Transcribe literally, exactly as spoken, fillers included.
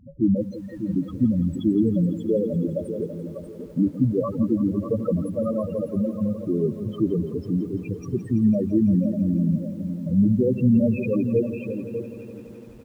C'est une activité de trou dans le théorie, dans le théorie, dans le théorie. Le coup de raconter des histoires comme ça, là, forcément, c'est quelque chose comme ça. C'est une écriture très très imagée, on me dirige une image sur le fait, sur le fait.